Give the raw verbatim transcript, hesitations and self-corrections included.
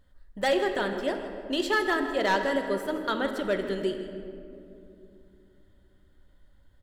దైవతాంత్య, నిషాదాంత్య రాగాల కోసం అమర్చబడుతుంది.